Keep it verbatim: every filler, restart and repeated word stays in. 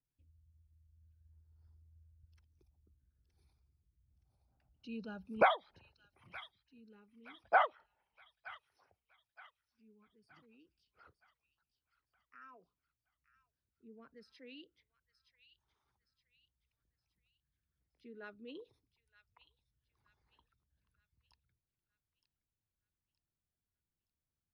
Do you love me? Do you love me? Do you want this treat? Ow! You want this treat? Do you love me?